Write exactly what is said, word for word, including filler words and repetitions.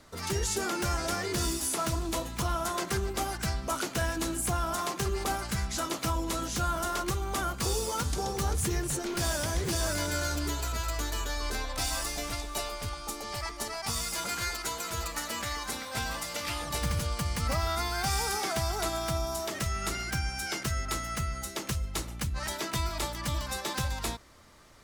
Кешірайым сағым боп қалдың ба, бақыт әнін салдың ба, жалқаулы жаныма қуат болған сенсің Ләйлім.